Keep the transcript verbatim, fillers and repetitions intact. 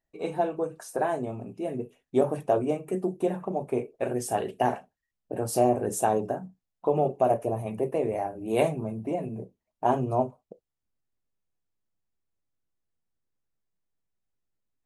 es algo extraño, ¿me entiendes? Y ojo, está bien que tú quieras como que resaltar, pero o sea, resalta como para que la gente te vea bien, ¿me entiendes? Ah, no.